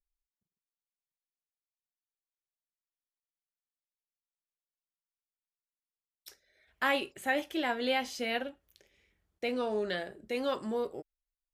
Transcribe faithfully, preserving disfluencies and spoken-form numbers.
Ay, ¿sabes que la hablé ayer? Tengo una. Tengo mu-